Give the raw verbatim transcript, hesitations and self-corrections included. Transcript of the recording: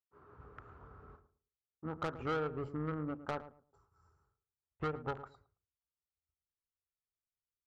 Ну-ка, Джой, объясни мне, как Sberbox.